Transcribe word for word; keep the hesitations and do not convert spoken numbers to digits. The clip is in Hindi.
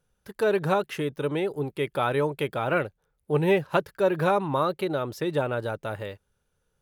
हथकरघा क्षेत्र में उनके कार्यों के कारण उन्हें हथकरघा माँ के नाम से जाना जाता है।